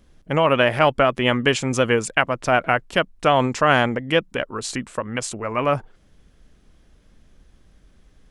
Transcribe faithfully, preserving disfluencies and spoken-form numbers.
In order to help out the ambitions of his appetite, I kept on trying to get that receipt from Miss Willella.